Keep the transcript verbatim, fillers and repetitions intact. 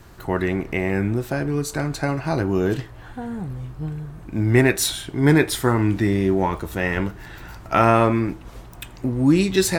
Recording in the fabulous downtown Hollywood. Hollywood. Minutes, minutes from the Wonka fam. Um, we just had